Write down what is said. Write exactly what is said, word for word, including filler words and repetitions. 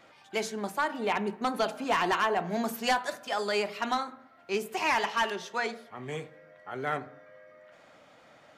ليش المصاري اللي عم يتمنظر فيها على العالم مو مصريات اختي الله يرحمها؟ يستحي على حاله شوي. عمي علام